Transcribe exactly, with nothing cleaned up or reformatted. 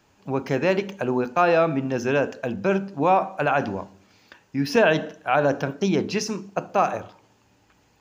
وكذلك الوقاية من نزلات البرد والعدوى. يساعد على تنقية جسم الطائر.